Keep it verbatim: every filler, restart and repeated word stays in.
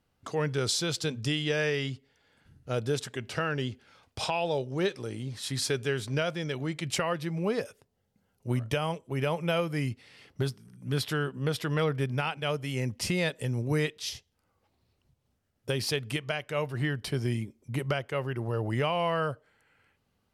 According to Assistant D A, uh, District Attorney Paula Whitley, she said there's nothing that we could charge him with. We right. don't we don't know the Mister Mister Miller did not know the intent in which they said get back over here to the get back over to where we are.